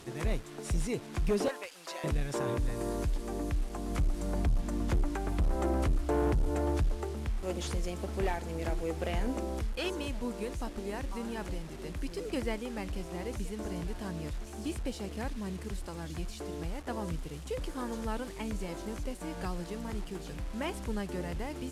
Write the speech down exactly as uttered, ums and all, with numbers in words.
ederek sizi güzel ve ince ellere sahiplendirdik. Сегодняшний день популярный мировой бренд. Amy bugün popüler dünya brendidir. Bütün güzellik merkezleri bizim brendi tanıyor. Biz peşəkar manikür ustaları yetiştirmeye devam edirik. Çünkü hanımların en zəif nöqtəsi qalıcı manikürdür. Məhz buna görə də biz